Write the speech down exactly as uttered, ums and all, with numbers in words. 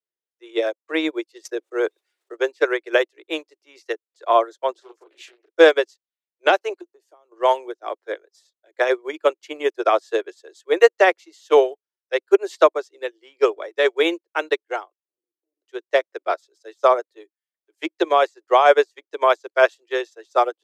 the uh, P R I, which is the pro provincial regulatory entities that are responsible for issuing the permits, nothing could be found wrong with our permits. Okay, we continued with our services. When the taxis saw they couldn't stop us in a legal way, they went underground to attack the buses. They started to victimize the drivers, victimize the passengers. They started to